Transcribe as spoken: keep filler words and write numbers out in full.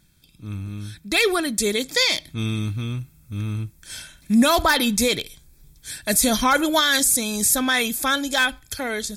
Mm-hmm. They would have did it then. Mm-hmm. Mm-hmm. Nobody did it until Harvey Weinstein. Somebody finally got courage